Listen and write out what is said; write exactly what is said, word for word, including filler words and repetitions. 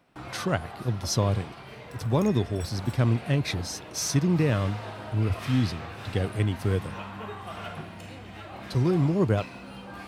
track of the sighting. It's one of the horses becoming anxious, sitting down and refusing to go any further. To learn more about